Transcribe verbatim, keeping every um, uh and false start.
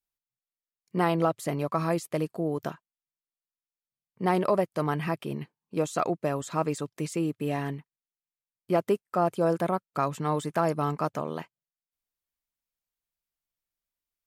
Näin lapsen, joka haisteli kuuta. Näin ovettoman häkin, jossa upeus havisutti siipiään, ja tikkaat, joilta rakkaus nousi taivaan katolle.